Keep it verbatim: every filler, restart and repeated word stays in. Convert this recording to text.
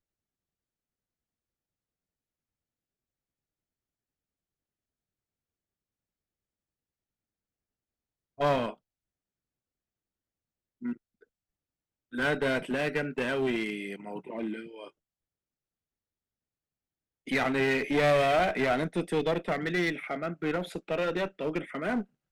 اه. م. لا ده هتلاقيها جامدة أوي. موضوع اللي هو يعني، يا يعني انت تقدر تعملي الحمام بنفس الطريقة ديت، طواجن الحمام.